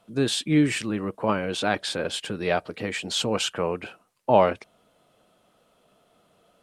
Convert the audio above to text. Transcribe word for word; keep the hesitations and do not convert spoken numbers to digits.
This usually requires access to the application source code or